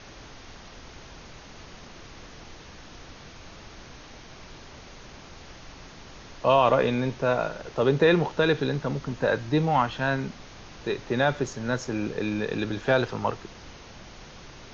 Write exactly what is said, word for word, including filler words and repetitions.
اه، رأيي ان انت، طب انت ايه المختلف اللي انت ممكن تقدمه عشان ت- تنافس الناس ال- ال- اللي بالفعل في الماركت؟